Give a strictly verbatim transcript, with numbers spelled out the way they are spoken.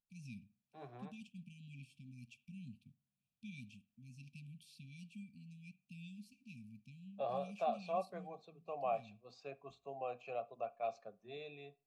Quer dizer, uhum. tu pode comprar um molho de tomate pronto? Pode, mas ele tem muito sódio e não é tão saudável. Então, uhum. Tá, só uma pergunta sobre o tomate. Você costuma tirar toda a casca dele?